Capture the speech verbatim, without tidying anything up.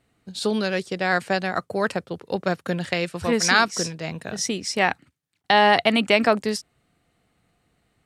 zonder dat je daar verder akkoord hebt op, op hebt kunnen geven of Precies. over na hebt kunnen denken. Precies, ja. Uh, en ik denk ook dus